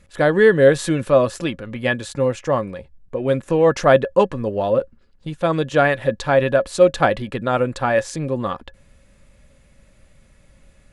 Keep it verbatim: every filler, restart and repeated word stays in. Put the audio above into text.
Skrymir soon fell asleep and began to snore strongly, but when Thor tried to open the wallet, he found the giant had tied it up so tight he could not untie a single knot.